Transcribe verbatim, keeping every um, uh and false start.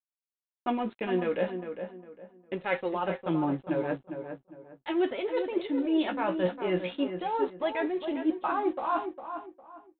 Someone's going to notice. In fact, a lot of someone's noticed. And what's interesting to me about this is he does, like I mentioned, he buys off